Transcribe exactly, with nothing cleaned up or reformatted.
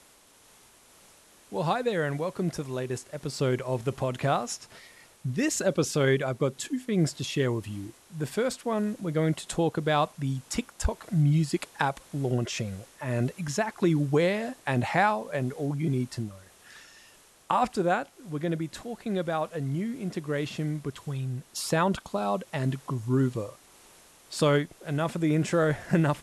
Well, hi there, and welcome to the latest episode of the podcast. This episode, I've got two things to share with you. The first one, we're going to talk about the TikTok music app launching and exactly where and how and all you need to know. After that, we're going to be talking about a new integration between SoundCloud and Groover. So enough of the intro, enough